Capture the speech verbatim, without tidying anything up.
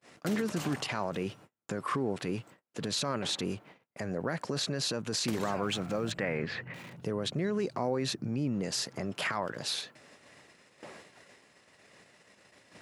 Under the brutality, the cruelty, the dishonesty, and the recklessness of the sea robbers of those days, there was nearly always meanness and cowardice.